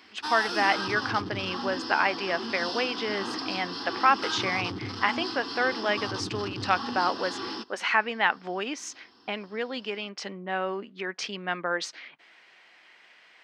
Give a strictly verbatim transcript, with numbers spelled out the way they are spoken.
Part of that in your company was the idea of fair wages and the profit sharing. I think the third leg of the stool you talked about was was having that voice and really getting to know your team members.